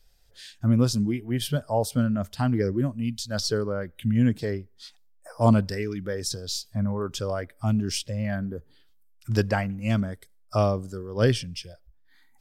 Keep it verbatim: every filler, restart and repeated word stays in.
I mean, listen, we, we've spent all spent enough time together. We don't need to necessarily like communicate on a daily basis in order to like understand the dynamic of the relationship.